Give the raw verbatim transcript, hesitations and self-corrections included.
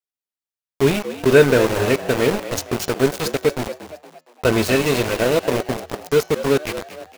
Avui podem veure directament les conseqüències d'aquest mètode, la misèria generada per la construcció especulativa.